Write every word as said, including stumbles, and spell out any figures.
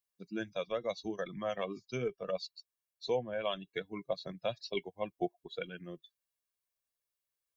lendavad väga suurel määral töö pärast, Soome elanike hulgas on tähtsal kohal puhkuselennud.